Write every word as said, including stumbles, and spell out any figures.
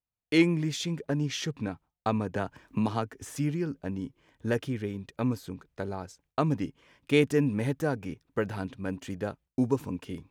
ꯏꯪ ꯂꯤꯁꯤꯡ ꯑꯅꯤ ꯁꯨꯞꯅ ꯑꯃꯗ ꯃꯍꯥꯛ ꯁꯤꯔꯤꯌꯦꯜ ꯑꯅꯤ, ꯂꯀꯤ ꯔꯦꯟ ꯑꯃꯁꯨꯡ ꯇꯂꯥꯁ ꯑꯃꯗꯤ ꯀꯦꯇꯟ ꯃꯦꯍꯇꯥꯒꯤ ꯄ꯭ꯔꯙꯥꯟ ꯃꯟꯇ꯭ꯔꯤꯗ ꯎꯕ ꯐꯪꯈꯤ꯫